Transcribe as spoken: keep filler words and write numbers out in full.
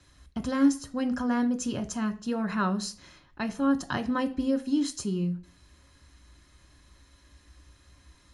At last, when calamity attacked your house, I thought I might be of use to you.